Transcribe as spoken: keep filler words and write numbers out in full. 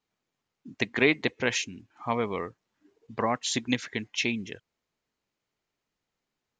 The Great Depression, however, brought significant changes.